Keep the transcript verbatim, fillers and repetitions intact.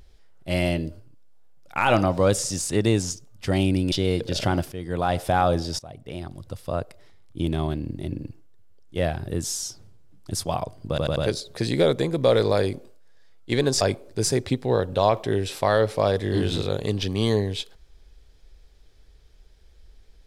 And I don't know, bro. It's just, it is draining shit. Just trying to figure life out is just like, damn, what the fuck, you know? And, and yeah, it's, it's wild. But, but, cause, cause you got to think about it. Like, even it's like, let's say people are doctors, firefighters, mm-hmm. uh, engineers.